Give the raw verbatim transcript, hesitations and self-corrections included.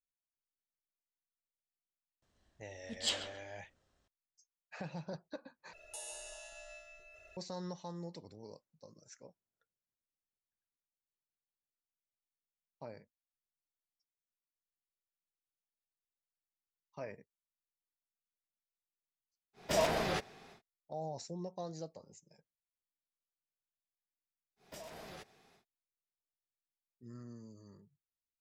えー。お子さんの反応とかどうだったんですか？はい。はい。ああ、そんな感じだったんですね。うーん。